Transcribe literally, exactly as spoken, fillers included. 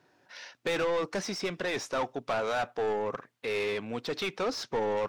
pero casi siempre está ocupada por eh, muchachitos, por